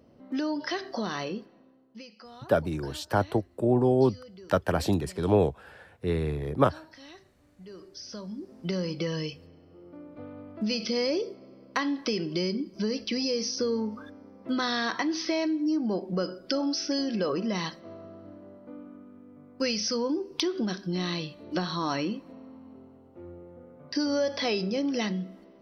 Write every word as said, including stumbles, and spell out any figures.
luôn khắc khoải. インタビューをしたところだったらしいんですけども、えー、まあ sống đời đời. Vì thế, anh tìm đến với Chúa Giêsu mà anh xem như một bậc tôn sư lỗi lạc. Quỳ xuống trước mặt Ngài và hỏi: Thưa Thầy Nhân Lành,